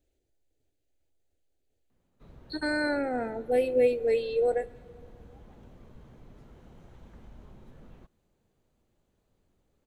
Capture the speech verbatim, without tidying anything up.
हाँ, वही वही वही। और